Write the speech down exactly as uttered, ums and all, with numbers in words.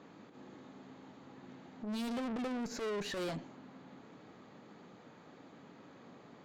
не люблю суши